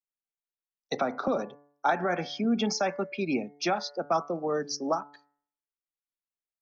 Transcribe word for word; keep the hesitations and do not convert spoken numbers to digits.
If I could, I'd write a huge encyclopedia just about the words luck.